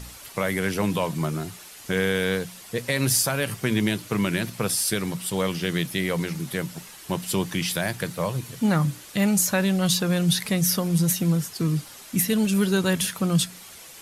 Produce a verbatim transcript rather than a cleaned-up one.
para a Igreja é um dogma, não é? É necessário arrependimento permanente para ser uma pessoa L G B T e ao mesmo tempo uma pessoa cristã, católica? Não, é necessário nós sabermos quem somos acima de tudo e sermos verdadeiros connosco.